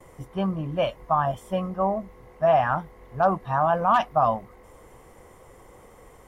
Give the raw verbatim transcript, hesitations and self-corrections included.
is dimly lit by a single, bare, low-power light bulb.